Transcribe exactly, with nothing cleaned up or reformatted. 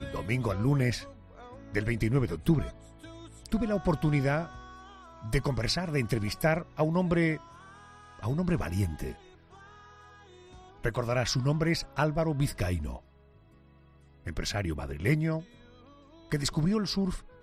domingo al lunes del veintinueve de octubre. Tuve la oportunidad de conversar, de entrevistar a un hombre, a un hombre valiente. Recordarás, su nombre es Álvaro Vizcaíno, empresario madrileño que descubrió el surf